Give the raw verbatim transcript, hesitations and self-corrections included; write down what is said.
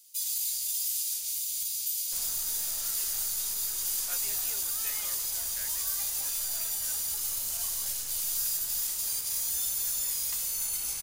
Uh, the idea with Dengar was more tactics.